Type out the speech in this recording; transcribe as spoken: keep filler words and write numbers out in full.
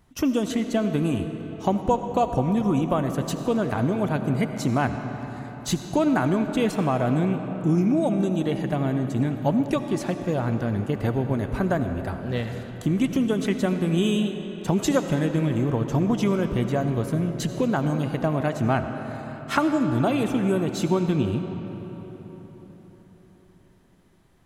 춘전실장 등이 헌법과 법률을 위반해서 직권을 남용을 하긴 했지만 직권남용죄에서 말하는 의무 없는 일에 해당하는지는 엄격히 살펴야 한다는 게 대법원의 판단입니다. 네. 김기춘 전 실장 등이 정치적 견해 등을 이유로 정부 지원을 배제하는 것은 직권남용에 해당을 하지만 한국문화예술위원회 직원 등이